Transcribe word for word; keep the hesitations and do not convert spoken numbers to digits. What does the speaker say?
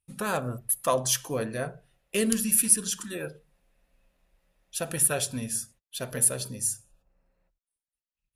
Liberdade total de escolha é-nos difícil escolher. Já pensaste nisso? Já pensaste nisso?